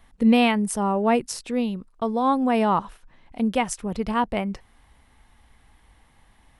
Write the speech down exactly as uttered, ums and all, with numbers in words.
The man saw a white stream a long way off and guessed what had happened.